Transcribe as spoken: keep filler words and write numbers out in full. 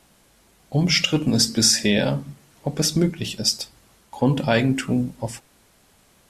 Umstritten ist bisher, ob es möglich ist, Grundeigentum auf